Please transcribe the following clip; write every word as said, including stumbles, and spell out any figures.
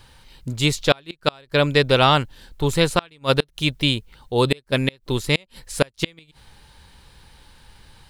जिस चाल्ली कार्यक्रम दे दुरान तुसें साढ़ी मदद कीती, ओह्दे कन्नै तुसें सच्चैं मिगी